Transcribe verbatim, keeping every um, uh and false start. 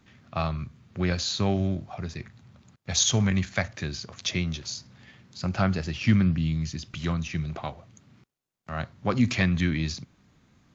um, we are so, how to say, there's so many factors of changes. Sometimes as a human beings, it's beyond human power. All right. What you can do is